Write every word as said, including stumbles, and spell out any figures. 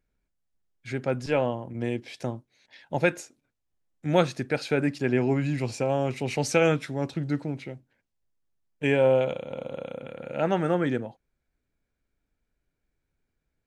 Je vais pas te dire, hein, mais putain. En fait, moi, j'étais persuadé qu'il allait revivre, j'en sais rien j'en j'en sais rien, tu vois? Un truc de con, tu vois? Et heu, ah non, mais non, mais il est mort.